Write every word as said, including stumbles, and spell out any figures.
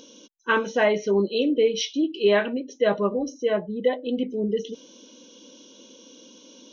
Am Saisonende stieg er mit der Borussia wieder in die Bundesliga.